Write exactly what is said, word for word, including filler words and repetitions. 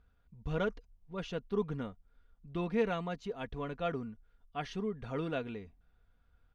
भरत व शत्रुघ्न दोघे रामाची आठवण काढून अश्रू ढाळू लागले.